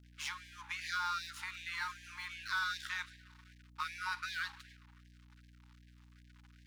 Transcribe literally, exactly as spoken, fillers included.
جنوبها في اليوم الآخر. أما بعد،